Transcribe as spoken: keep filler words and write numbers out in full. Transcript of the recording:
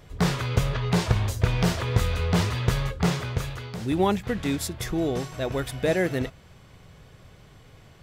We wanted to produce a tool that works better than